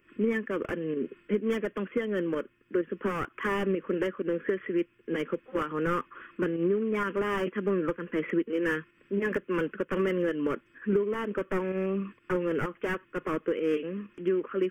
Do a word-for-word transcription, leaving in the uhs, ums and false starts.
เนี่ยกับอันเฮ็ดเนี่ยก็ต้องเสียเงินหมดโดยเฉพาะถ้ามีคนใดคนหนึ่งเสียชีวิตในครอบครัวเขาเนาะมันยุ่งยากหลายถ้าบ่มีประกันภัยชีวิตนี่นะเนี่ยก็มันก็ต้องแม่นเงินหมดลูกหลานก็ต้องเอาเงินออกจากกระเป๋าตัวเองอยู่แคลิ